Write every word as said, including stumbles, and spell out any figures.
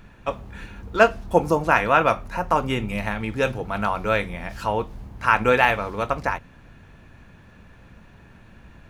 แล้วผมสงสัยว่าแบบถ้าตอนเย็นไงฮะมีเพื่อนผมมานอนด้วยอย่างเงี้ยเขาทานด้วยได้ป่ะหรือว่าต้องจ่าย